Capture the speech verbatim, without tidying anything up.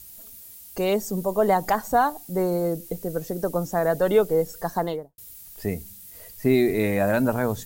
que es un poco la casa de este proyecto consagratorio que es Caja Negra. Sí, sí, eh, a grandes rasgos